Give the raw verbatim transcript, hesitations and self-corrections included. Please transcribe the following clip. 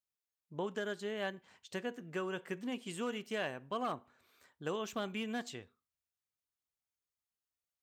بەو دەرەجەیە یان شتەکەت گەورەکردنێکی زۆری تایە بەڵام لەوەشمان بیر نەچێ.